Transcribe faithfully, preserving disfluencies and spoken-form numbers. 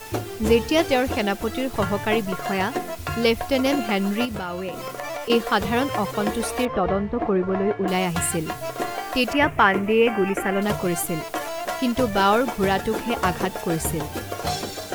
যেতিয়া তেওঁৰ সেনাপতিৰ সহকাৰী বিষয়া লেফটেনেণ্ট হেনৰী বাউৱে এই সাধাৰণ অসন্তুষ্টিৰ তদন্ত কৰিবলৈ ওলাই আহিছিল, তেতিয়া পাণ্ডেয়ে গুলীচালনা কৰিছিল, কিন্তু বাউৰ ঘোঁৰাটোকহে আঘাত কৰিছিল।